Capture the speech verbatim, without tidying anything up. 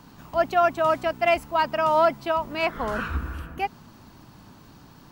ocho ocho ocho, tres cuatro ocho, mejor. ¿Qué?